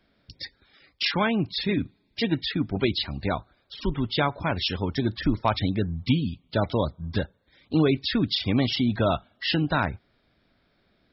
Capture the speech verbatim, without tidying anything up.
trying to 这个 to 不被强调，速度加快的时候，这个 to 发成一个 d， 叫做 d， 因为 to 前面是一个声带